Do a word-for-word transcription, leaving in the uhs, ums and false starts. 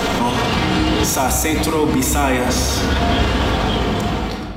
sa Centro Visayas.